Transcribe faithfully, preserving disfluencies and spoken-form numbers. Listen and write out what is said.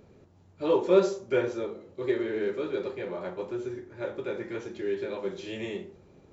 Hello, first there's a okay wait wait wait first we're talking about hypothesis hypothetical situation of a genie